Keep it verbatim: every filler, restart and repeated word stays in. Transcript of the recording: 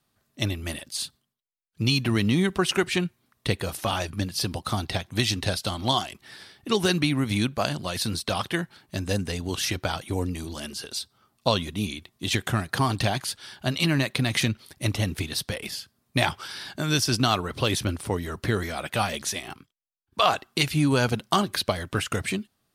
and in minutes. Need to renew your prescription? Take a five-minute simple contact vision test online. It'll then be reviewed by a licensed doctor, and then they will ship out your new lenses. All you need is your current contacts, an internet connection, and ten feet of space. Now, this is not a replacement for your periodic eye exam. But if you have an unexpired prescription